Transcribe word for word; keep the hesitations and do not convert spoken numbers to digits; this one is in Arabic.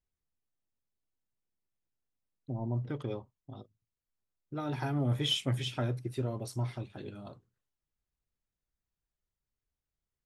هو منطقي اه. لا الحقيقة ما فيش ما فيش حاجات كتيرة بسمعها الحقيقة.